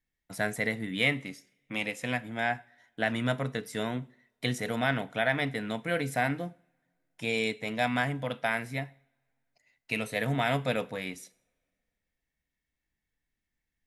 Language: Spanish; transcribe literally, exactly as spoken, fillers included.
O sean seres vivientes, merecen la misma, la misma protección que el ser humano, claramente no priorizando que tenga más importancia que los seres humanos, pero pues